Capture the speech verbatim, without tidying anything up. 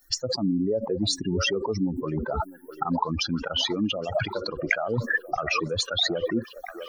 Aquesta família té distribució cosmopolita, amb concentracions a l'Àfrica tropical, al sud-est asiàtic